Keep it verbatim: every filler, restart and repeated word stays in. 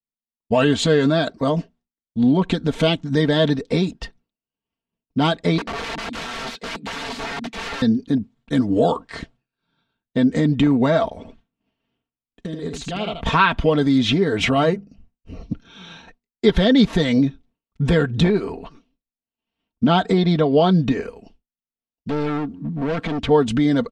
Why are you saying that? Well, look at the fact that they've added eight. Not eight guys, eight guys and, and, and work and, and do well. And it's got to pop one of these years, right? If anything, they're due. Not eighty to one due. They're working towards being a,